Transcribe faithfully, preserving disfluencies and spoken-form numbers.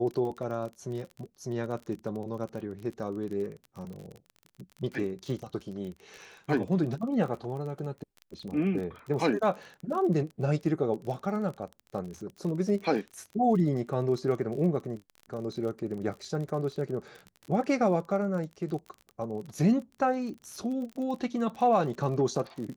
冒頭から積み積み上がっていった物語を経た上で、あの、見はい。て聞いた時に、なんかはい。ほんとに涙が止まらなくなってしまっうん、て、でもそはい。れがなんで泣いてるかが分からなかったんです。その別にはい。ストーリーに感動してるわけでも、音楽に感動してるわけでも、役者に感動してるわけでも、わけが分からないけど、あの、全体総合的なパワーに感動したっていう